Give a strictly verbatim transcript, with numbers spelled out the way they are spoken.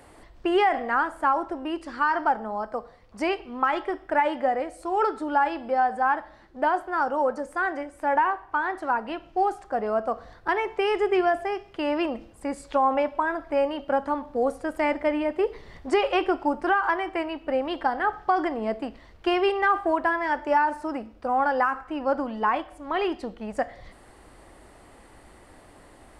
પિયરના south beach હાર્બરનો હતો, જે Mike ક્રાઇગરે સોળ જુલાઈ બે હજાર દસના રોજ સાંજે સાડા પાંચ વાગે પોસ્ટ કર્યો હતો અને તે જ દિવસે કેવિન સિસ્ટ્રોમે પણ તેની પ્રથમ પોસ્ટ શેર કરી હતી, જે એક કૂતરા અને તેની પ્રેમિકાના પગની હતી. કેવિનના ફોટાને અત્યાર સુધી ત્રણ લાખથી વધુ લાઇક્સ મળી ચૂકી છે.